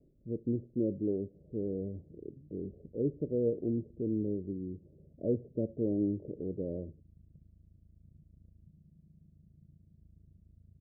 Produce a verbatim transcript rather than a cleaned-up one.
wird nicht mehr bloß äh, durch äußere Umstände wie Ausstattung oder